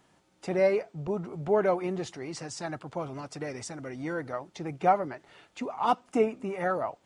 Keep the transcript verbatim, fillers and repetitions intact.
Today, Bordeaux Industries has sent a proposal, not today, they sent it about a year ago, to the government to update the Arrow